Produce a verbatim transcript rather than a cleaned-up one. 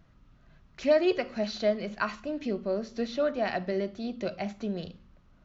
clearly the question is asking pupils to show their ability to estimate